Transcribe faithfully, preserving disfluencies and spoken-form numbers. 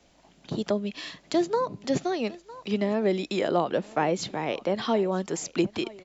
he told me just now just now you you never really eat a lot of the fries right then how you want to split it